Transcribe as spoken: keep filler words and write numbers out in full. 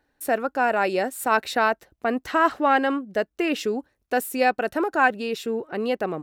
सर्वकाराय साक्षात् पन्थाह्वानं दत्तेषु तस्य प्रथमकार्येषु अन्यतमम्।